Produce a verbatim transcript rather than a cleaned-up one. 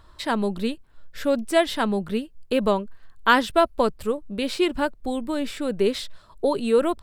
সামগ্রী, সজ্জার সামগ্রী এবং আসবাবপত্র বেশিরভাগ পূর্ব এশীয় দেশ ও ইউরোপ